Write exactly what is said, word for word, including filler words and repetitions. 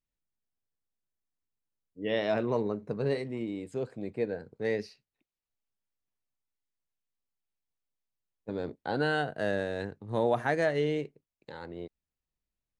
يا الله الله، انت بادئ لي سخن كده، ماشي. تمام. انا آه هو حاجه ايه يعني؟